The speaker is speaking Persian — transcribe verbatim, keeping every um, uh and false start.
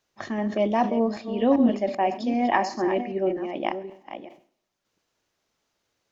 خنف‌لب و خیره و متفکر از خانه بیرون میآید.